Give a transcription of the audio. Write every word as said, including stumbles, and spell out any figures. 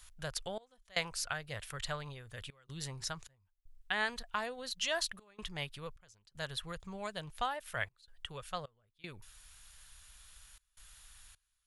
That's all the thanks I get for telling you that you are losing something. And I was just going to make you a present that is worth more than five francs to a fellow like you.